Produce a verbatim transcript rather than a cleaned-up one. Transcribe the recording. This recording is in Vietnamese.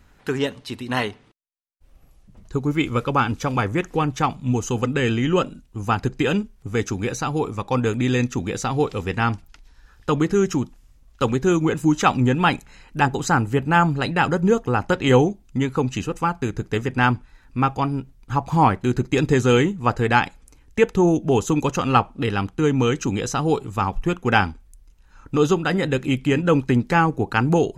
thực hiện chỉ thị này. Thưa quý vị và các bạn, trong bài viết quan trọng một số vấn đề lý luận và thực tiễn về chủ nghĩa xã hội và con đường đi lên chủ nghĩa xã hội ở Việt Nam, Tổng Bí thư chủ Tổng Bí thư Nguyễn Phú Trọng nhấn mạnh Đảng Cộng sản Việt Nam lãnh đạo đất nước là tất yếu, nhưng không chỉ xuất phát từ thực tế Việt Nam mà còn học hỏi từ thực tiễn thế giới và thời đại, tiếp thu bổ sung có chọn lọc để làm tươi mới chủ nghĩa xã hội và học thuyết của Đảng. Nội dung đã nhận được ý kiến đồng tình cao của cán bộ,